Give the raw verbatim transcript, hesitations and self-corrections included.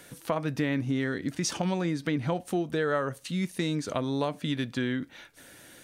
Father Dan here. If this homily has been helpful, there are a few things I'd love for you to do.